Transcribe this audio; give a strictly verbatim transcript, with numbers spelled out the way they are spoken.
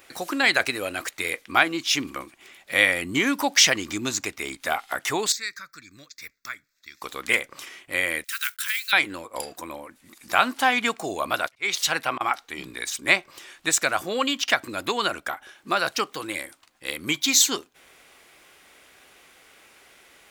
国内だけではなくて毎日新聞、えー、入国者に義務付けていた強制隔離も撤廃ということで、えー、ただ海外のこの団体旅行はまだ停止されたままというんですね。ですから訪日客がどうなるかまだちょっとね、えー、未知数